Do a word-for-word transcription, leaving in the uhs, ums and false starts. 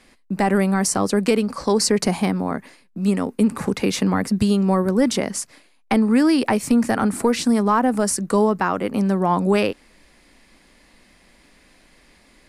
bettering ourselves or getting closer to him or, you know, in quotation marks, being more religious. And really, I think that unfortunately, a lot of us go about it in the wrong way.